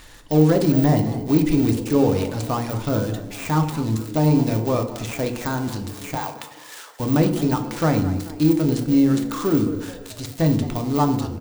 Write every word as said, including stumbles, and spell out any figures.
Already men, weeping with joy, as I have heard, shouting and staying their work to shake hands and to shout, were making up trains, even as near as Crewe, to descend upon London.